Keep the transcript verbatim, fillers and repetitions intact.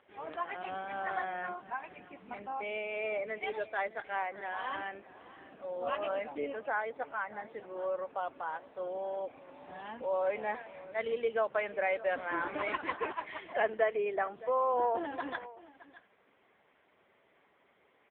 Ah, hindi. Nandito tayo sa kanan. Oo, dito tayo sa kanan siguro papasok. Oo, na, naliligaw pa yung driver namin. Sandali lang po.